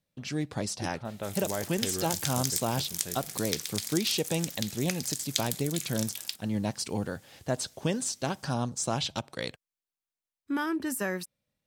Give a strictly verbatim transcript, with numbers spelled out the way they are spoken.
luxury price tag. Hit up quince.com slash upgrade for free shipping and three sixty-five day returns on your next order. That's quince.com slash upgrade. Mom deserves